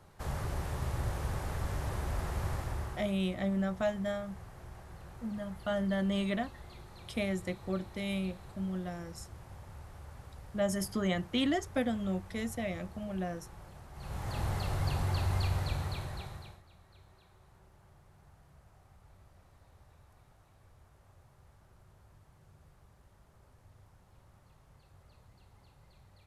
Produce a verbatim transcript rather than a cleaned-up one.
Hay, hay una falda, una falda negra que es de corte como las, las estudiantiles, pero no que se vean como las...